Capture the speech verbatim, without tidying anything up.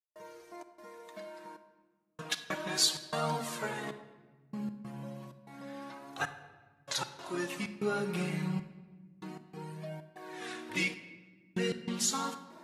Friend, I talk with you again. The